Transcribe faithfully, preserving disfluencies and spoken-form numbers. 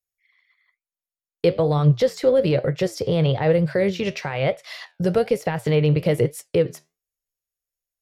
it belonged just to Olivia or just to Annie, I would encourage you to try it. The book is fascinating because it's it's